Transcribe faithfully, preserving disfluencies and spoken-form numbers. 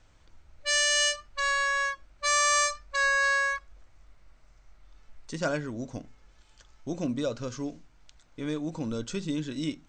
接下来是五孔，五孔比较特殊，因为五孔的吹起音是 E，